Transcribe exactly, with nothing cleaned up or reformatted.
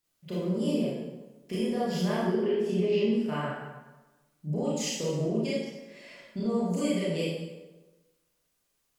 турнире ты должна выбрать себе жениха. Будь что будет, но выгони